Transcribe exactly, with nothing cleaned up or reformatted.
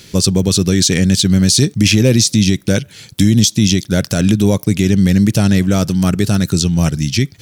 Halası, babası, dayısı, enesi, memesi bir şeyler isteyecekler. Düğün isteyecekler. Telli duvaklı gelin, benim bir tane evladım var, bir tane kızım var diyecek.